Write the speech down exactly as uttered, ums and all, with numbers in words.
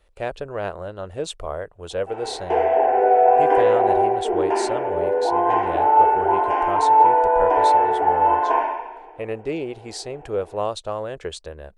Captain Ratlin, on his part, was ever the same. He found that he must wait some weeks, even yet, before he could prosecute the purpose of his words. And indeed, he seemed to have lost all interest in it.